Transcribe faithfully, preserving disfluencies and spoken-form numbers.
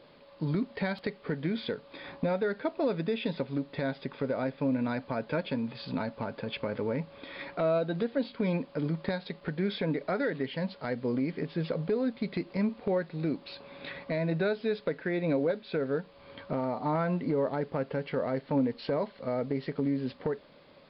Looptastic Producer. Now there are a couple of editions of Looptastic for the iPhone and iPod Touch, and this is an iPod Touch, by the way. Uh, the difference between a Looptastic Producer and the other editions, I believe, is its ability to import loops. And it does this by creating a web server uh, on your iPod Touch or iPhone itself. Uh, basically uses port